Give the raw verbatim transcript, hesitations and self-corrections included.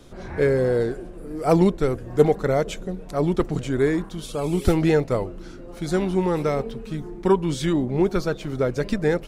É, a luta democrática, a luta por direitos, a luta ambiental. Fizemos um mandato que produziu muitas atividades aqui dentro,